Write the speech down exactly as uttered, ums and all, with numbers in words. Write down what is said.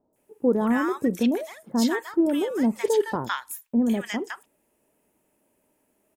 පුරාම තිබෙන ජනප්‍රියම natural park. එහෙම නැත්නම්